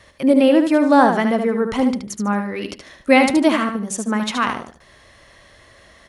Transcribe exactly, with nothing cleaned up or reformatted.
In the name of your love and of your repentance, Marguerite, grant me the happiness of my child.